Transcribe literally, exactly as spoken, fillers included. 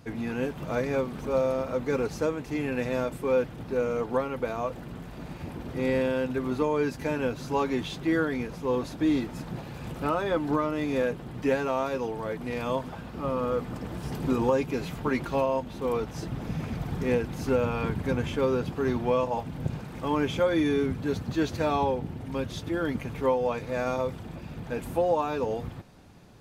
Unit. I have uh, I've got a seventeen and a half foot uh, runabout, and it was always kind of sluggish steering at slow speeds. Now I am running at dead idle right now. Uh, the lake is pretty calm, so it's it's uh, going to show this pretty well. I want to show you just just how much steering control I have at full idle.